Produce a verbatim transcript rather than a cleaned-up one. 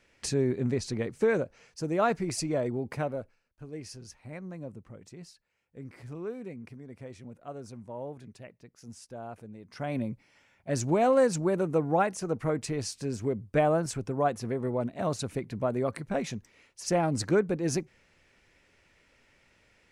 to investigate further. So the I P C A will cover police's handling of the protests, including communication with others involved in tactics and staff and their training, as well as whether the rights of the protesters were balanced with the rights of everyone else affected by the occupation. Sounds good, but is it?